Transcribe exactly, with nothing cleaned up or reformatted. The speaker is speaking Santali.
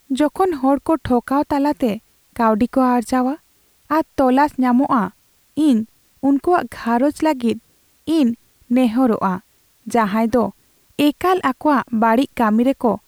ᱡᱚᱠᱷᱚᱱ ᱦᱚᱲ ᱠᱚ ᱴᱷᱚᱠᱟᱣ ᱛᱟᱞᱟᱛᱮ ᱠᱟᱹᱣᱰᱤ ᱠᱚ ᱟᱨᱡᱟᱣᱟ ᱟᱨ ᱛᱚᱞᱟᱥ ᱧᱟᱢᱚᱜᱼᱟ, ᱤᱧ ᱩᱱᱠᱩᱣᱟᱜ ᱜᱷᱟᱨᱚᱸᱡᱽ ᱞᱟᱹᱜᱤᱫ ᱤᱧ ᱱᱮᱦᱚᱨᱚᱜᱼᱟ ᱡᱟᱦᱟᱸᱭ ᱫᱚ ᱮᱠᱟᱞ ᱟᱠᱚᱣᱟᱜ ᱵᱟᱹᱲᱤᱡ ᱠᱟᱹᱢᱤ ᱨᱮᱠᱚ